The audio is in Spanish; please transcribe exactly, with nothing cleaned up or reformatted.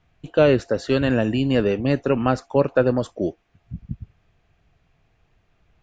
Única estación en la línea de metro más corta de Moscú.